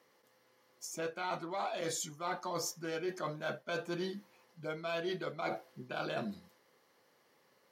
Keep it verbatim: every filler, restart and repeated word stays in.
Cet endroit est souvent considéré comme la patrie de Marie de Magdalène.